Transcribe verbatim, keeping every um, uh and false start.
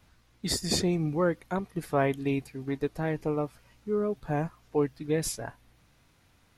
Is the same work amplified later with the title of "Europa Portuguesa".